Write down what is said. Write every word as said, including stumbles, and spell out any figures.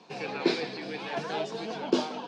Because I'm with you in that peace with you.